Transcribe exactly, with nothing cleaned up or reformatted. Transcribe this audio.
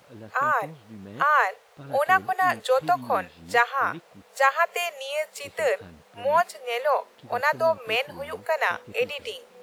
আর আর ᱚᱱᱟ ᱠᱷᱚᱱᱟᱜ ᱡᱚᱛᱚ ᱠᱷᱚᱱ ᱡᱟᱦᱟᱸ ᱡᱟᱦᱟᱸᱛᱮ ᱱᱤᱭᱟᱹ ᱪᱤᱛᱟᱹᱨ ᱢᱚᱸᱡᱽ ᱧᱮᱞᱚᱜ ᱚᱱᱟ ᱫᱚ ᱢᱮᱱ ᱦᱩᱭᱩᱜ ᱠᱟᱱᱟ ᱮᱰᱤᱴᱤᱝ।